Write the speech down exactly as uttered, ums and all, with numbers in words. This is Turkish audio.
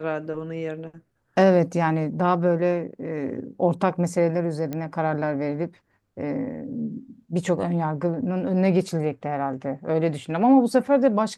herhalde onun yerine. Evet, yani daha böyle e, ortak meseleler üzerine kararlar verilip e, birçok ön yargının önüne geçilecekti herhalde. Öyle düşünüyorum ama bu sefer de başka